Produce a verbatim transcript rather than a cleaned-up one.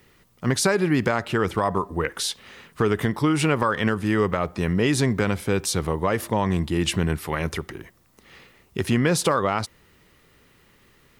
I'm excited to be back here with Robert Wicks for the conclusion of our interview about the amazing benefits of a lifelong engagement in philanthropy. If you missed our last